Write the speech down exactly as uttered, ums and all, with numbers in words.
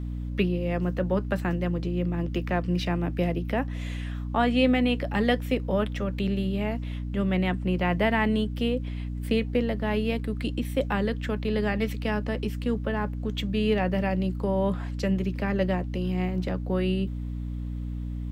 प्रिय है, मतलब बहुत पसंद है मुझे ये मांग टीका अपनी श्यामा प्यारी का। और ये मैंने एक अलग से और चोटी ली है जो मैंने अपनी राधा रानी के सिर पे लगाई है, क्योंकि इससे अलग चोटी लगाने से क्या होता है, इसके ऊपर आप कुछ भी राधा रानी को चंद्रिका लगाते हैं या कोई